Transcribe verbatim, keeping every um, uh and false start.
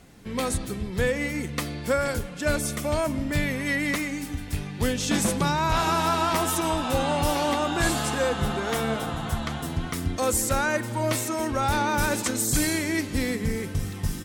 Must have made her just for me. When she smiles so warm and tender, a sight for sore eyes to see.